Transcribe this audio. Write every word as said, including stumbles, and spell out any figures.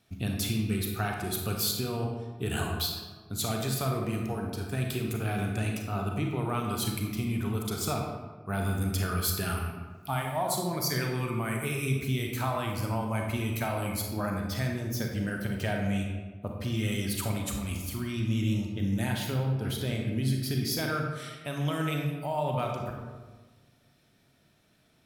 and team-based practice, but still it helps. And so I just thought it would be important to thank him for that and thank uh, the people around us who continue to lift us up rather than tear us down. I also want to say hello to my A A P A colleagues and all my P A colleagues who are in attendance at the American Academy of P A's twenty twenty-three meeting in Nashville. They're staying at the Music City Center and learning all about the